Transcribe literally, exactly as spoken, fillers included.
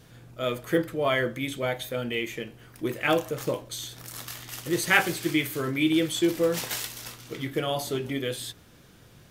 of crimped wire beeswax foundation without the hooks. And this happens to be for a medium super, but you can also do this